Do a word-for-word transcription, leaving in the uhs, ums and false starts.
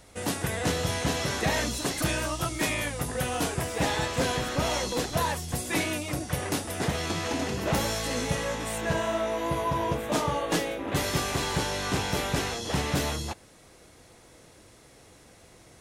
Dances till the mirror shatters, marble plasticine. Loves to hear the snow falling.